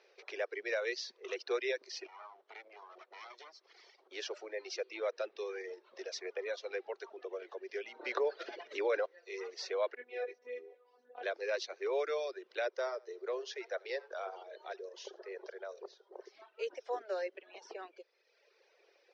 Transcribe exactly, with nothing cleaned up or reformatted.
que es la primera vez en la historia que se le da un premio a las medallas, y eso fue una iniciativa tanto de, de la Secretaría Nacional de Deportes junto con el Comité Olímpico, y bueno, eh, se va a premiar este, las medallas de oro, de plata, de bronce y también a, a los este, entrenadores. Este fondo de premiación que